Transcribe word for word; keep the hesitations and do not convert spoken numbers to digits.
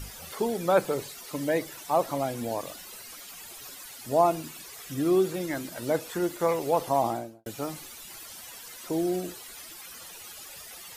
two methods to make alkaline water. One, using an electrical water ionizer. Two,